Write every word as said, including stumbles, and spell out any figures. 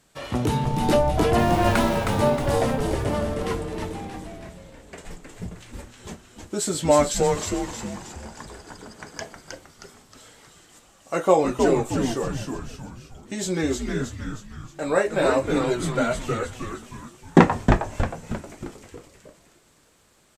This is Moxon. I call him Joe for short. He's new here, and right now he lives back here.